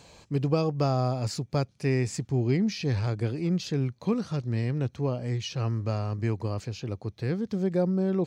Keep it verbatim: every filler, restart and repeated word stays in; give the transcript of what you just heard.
מדובר באסופת סיפורים שהגרעין של כל אחד מהם נטוע אי שם בביוגרפיה של הכותבת, וגם לא